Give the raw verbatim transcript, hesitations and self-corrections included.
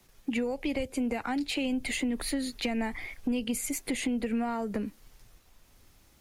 Жооп иретинде анчейин түшүнүксүз жана негизсиз түшүндүрмө алдым.